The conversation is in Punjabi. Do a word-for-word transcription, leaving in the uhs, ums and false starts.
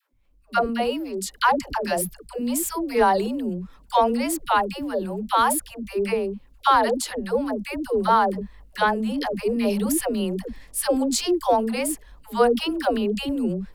ਬੰਬਈ ਵਿੱਚ ਅੱਠ ਅਗਸਤ ਉੱਨੀ ਸੌ ਬਿਆਲੀ ਨੂੰ ਕਾਂਗਰਸ ਪਾਰਟੀ ਵੱਲੋਂ ਪਾਸ ਕੀਤੇ ਗਏ ਭਾਰਤ ਛੱਡੋ ਮਤੇ ਤੋਂ ਬਾਅਦ ਗਾਂਧੀ ਅਤੇ ਨਹਿਰੂ ਸਮੇਤ ਸਮੁੱਚੀ ਕਾਂਗਰਸ ਵਰਕਿੰਗ ਕਮੇਟੀ ਨੂੰ